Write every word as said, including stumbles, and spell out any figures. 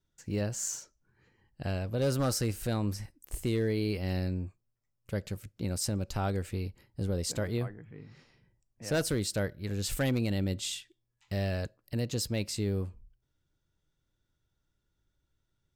Yes. Uh, but it was mostly film theory and director, for, you know, cinematography is where they start you. Yeah. So that's where you start, you know, just framing an image, uh, and it just makes you